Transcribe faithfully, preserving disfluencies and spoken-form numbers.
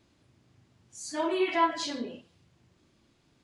Snow meter down the chimney.